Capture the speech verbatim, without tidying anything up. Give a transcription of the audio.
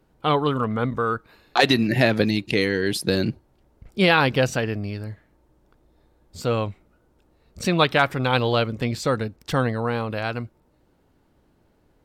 I don't really remember. I didn't have any cares then. Yeah, I guess I didn't either. So, it seemed like after nine eleven, things started turning around, Adam.